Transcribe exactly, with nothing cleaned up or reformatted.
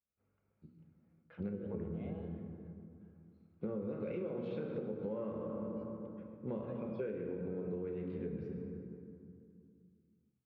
金残りね。なので、なんか今おっしゃったことは、まあ、はい。はち割僕も同意できるんですけど、